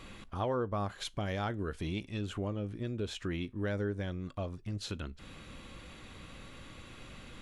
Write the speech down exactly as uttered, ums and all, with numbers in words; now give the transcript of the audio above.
Auerbach's biography is one of industry rather than of incident.